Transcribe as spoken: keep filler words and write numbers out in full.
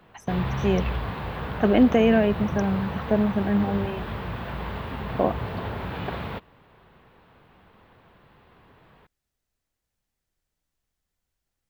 احسن كتير. طب انت ايه رأيك، مثلا هتختار مثلا انهي أمنية؟ هو